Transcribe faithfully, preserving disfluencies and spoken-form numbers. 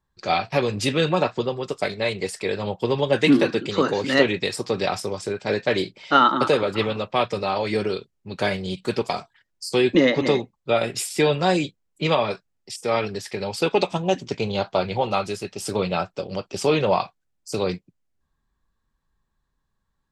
か、多分自分まだ子供とかいないんですけれども、子供ができたうん、時にこう一そうですね。人で外で遊ばせられたり、ああ、例えば自分ああ、のパートナーを夜迎えに行くとか、そういうええ、ことえが必要ない、今は必要あるんですけども、そういうことを考えた時にやっぱ日本の安全性ってすごいなって思って、そういうのはすごい